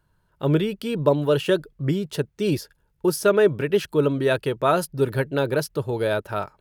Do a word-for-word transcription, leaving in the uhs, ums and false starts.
अमरीकी बमवर्षक बी छत्तीस, उस समय ब्रिटिश कोलंबिया के पास दुर्घटनाग्रस्त हो गया था.